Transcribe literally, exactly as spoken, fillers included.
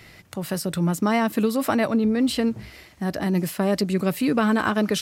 Professor Thomas Mayer, Philosoph an der Uni München. Er hat eine gefeierte Biografie über Hannah Arendt geschrieben.